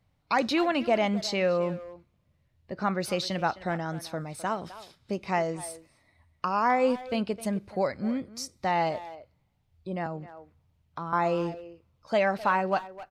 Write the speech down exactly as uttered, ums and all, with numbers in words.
I do want to get into the conversation about pronouns for myself, because I think it's important that, you know, I clarify what